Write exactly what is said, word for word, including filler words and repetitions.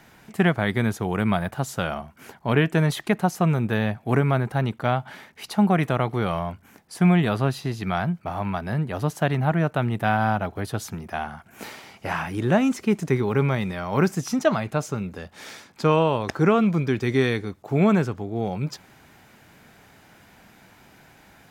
틀을 발견해서 오랜만에 탔어요. 어릴 때는 쉽게 탔었는데 오랜만에 타니까 휘청거리더라고요. 스물여섯이지만 마음만은 여섯 살인 하루였답니다. 라고 해주셨습니다. 야, 인라인 스케이트 되게 오랜만이네요. 어렸을 때 진짜 많이 탔었는데. 저 그런 분들 되게 그 공원에서 보고 엄청